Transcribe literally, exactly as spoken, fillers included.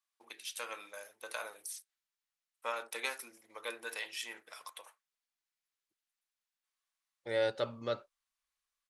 ممكن تشتغل داتا اناليست، فاتجهت لمجال داتا انجينير اكتر. آه، طب ما